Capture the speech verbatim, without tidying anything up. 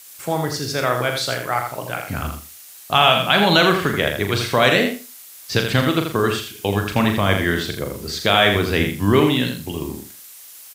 Performances at our website, rock hall dot com. Uh, I will never forget. It was Friday, September the first, over twenty-five years ago. The sky was a brilliant blue.